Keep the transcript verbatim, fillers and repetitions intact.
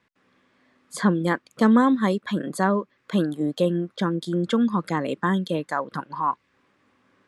尋日咁啱喺坪洲坪漁徑撞見中學隔離班嘅舊同學